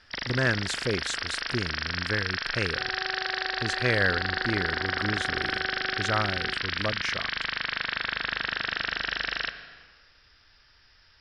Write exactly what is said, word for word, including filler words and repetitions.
The man's face was thin and very pale. His hair and beard were grizzly. His eyes were bloodshot.